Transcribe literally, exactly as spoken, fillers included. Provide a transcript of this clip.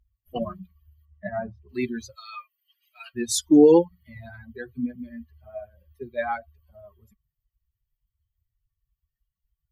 formed as leaders of uh, this school, and their commitment uh, to that